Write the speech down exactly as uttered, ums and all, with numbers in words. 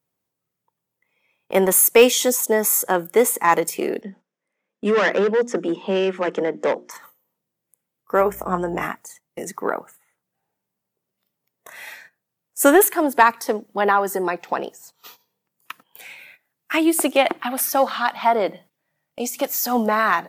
In the spaciousness of this attitude, you are able to behave like an adult. Growth on the mat is growth. So this comes back to when I was in my twenties. I used to get, I was so hot-headed. I used to get so mad.